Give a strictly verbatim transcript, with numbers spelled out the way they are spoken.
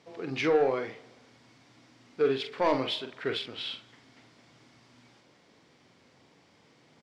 and joy that is promised at Christmas.